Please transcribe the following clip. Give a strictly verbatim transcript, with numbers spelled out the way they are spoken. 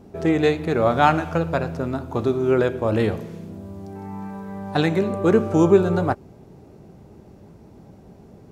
ത്തിലേക്ക് രോഗാണുക്കൾ പരത്തുന്ന കൊതുകുകളെ പോലെയോ അല്ലെങ്കിൽ ഒരു പൂവിൽ നിന്ന്